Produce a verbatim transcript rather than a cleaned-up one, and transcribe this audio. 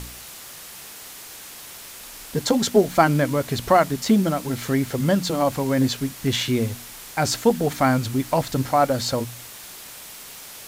The TalkSport Fan Network is proudly teaming up with Free for Mental Health Awareness Week this year. As football fans, we often pride ourselves